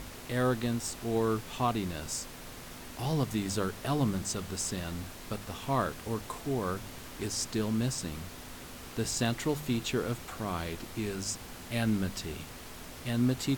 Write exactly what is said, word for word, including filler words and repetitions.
arrogance, or haughtiness. All of these are elements of the sin, but the heart, or core, is still missing. The central feature of pride is enmity. Enmity